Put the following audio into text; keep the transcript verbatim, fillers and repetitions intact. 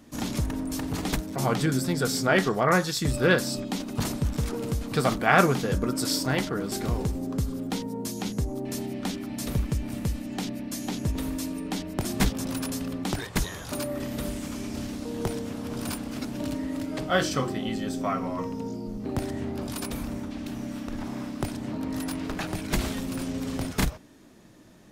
Oh, dude, this thing's a sniper. Why don't I just use this? Because I'm bad with it, but it's a sniper. Let's go. I just choked the easiest five on.